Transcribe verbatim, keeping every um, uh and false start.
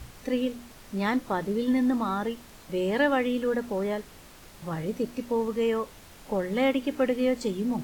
രാത്രിയിൽ ഞാൻ പതിവിൽ നിന്ന് മാറി വേറെ വഴിയിലൂടെ പോയാൽ വഴി തെറ്റിപ്പോവുകയോ കൊള്ളയടിക്കപ്പെടുകയോ ചെയ്യുമോ?